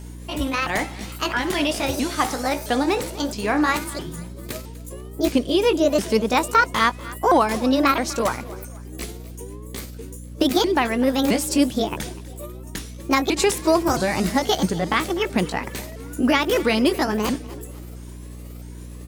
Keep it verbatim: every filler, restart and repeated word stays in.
matter, and I'm going to show you how to load filaments into your MindSuite. You can either do this through the desktop app or the New Matter store. Begin by removing this tube here. Now get your spool holder and hook it into the back of your printer. Grab your brand new filament